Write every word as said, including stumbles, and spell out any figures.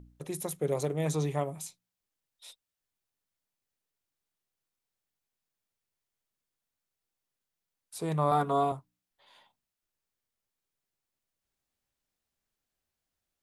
artistas, pero hacerme eso sí jamás. Sí, no da, no da.